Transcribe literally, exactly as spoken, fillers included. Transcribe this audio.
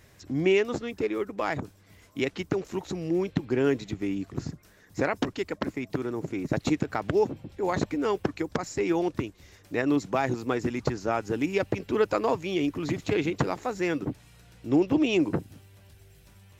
menos no interior do bairro. E aqui tem um fluxo muito grande de veículos. Será por que que a prefeitura não fez? A tinta acabou? Eu acho que não, porque eu passei ontem, né, nos bairros mais elitizados ali e a pintura tá novinha, inclusive tinha gente lá fazendo, num domingo.